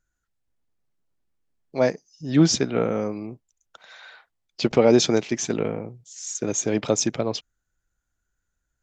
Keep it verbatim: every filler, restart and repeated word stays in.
Ouais, You, c'est le. Tu peux regarder sur Netflix, c'est le... c'est la série principale en ce